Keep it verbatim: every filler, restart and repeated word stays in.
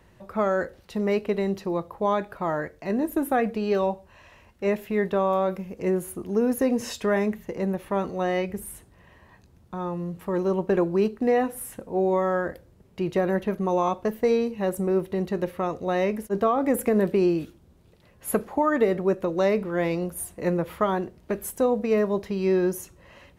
cart to make it into a quad cart, and this is ideal if your dog is losing strength in the front legs um, for a little bit of weakness, or degenerative myelopathy has moved into the front legs. The dog is going to be supported with the leg rings in the front, but still be able to use